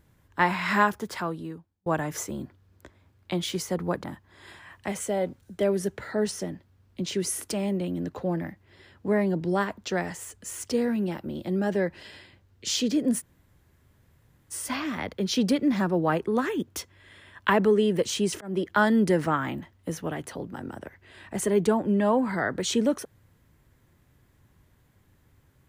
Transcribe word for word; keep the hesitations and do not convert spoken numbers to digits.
I have to tell you what I've seen. And she said, what now? I said, there was a person, and she was standing in the corner, wearing a black dress, staring at me. And Mother, she didn't sad, and she didn't have a white light. I believe that she's from the undivine, is what I told my mother. I said, I don't know her, but she looks